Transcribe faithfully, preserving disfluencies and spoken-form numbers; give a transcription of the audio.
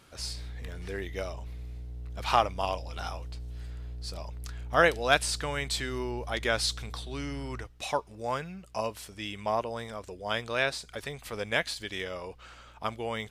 And there you go, of how to model it out. So, all right, well, that's going to, I guess, conclude part one of the modeling of the wine glass. I think for the next video, I'm going